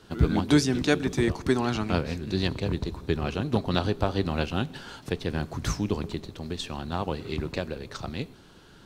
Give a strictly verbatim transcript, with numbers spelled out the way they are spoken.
Un peu moins le deuxième câble était coupé dans la jungle. Ah ouais, le deuxième câble était coupé dans la jungle, donc on a réparé dans la jungle. En fait, il y avait un coup de foudre qui était tombé sur un arbre et, et le câble avait cramé.